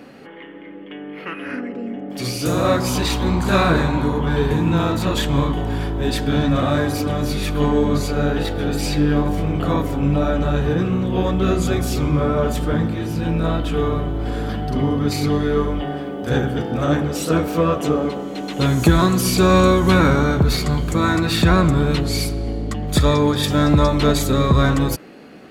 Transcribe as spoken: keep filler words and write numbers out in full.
Du sagst, ich bin klein, du behinderter Schmuck. Ich bin eins neunzig groß, ich piss hier auf den Kopf. In deiner Hinrunde singst du mehr als Frankie Sinatra. Du bist so jung, David, nein, ist dein Vater. Dein ganzer Rap ist nur peinlicher Mist. Traurig, wenn dein bester rein ist.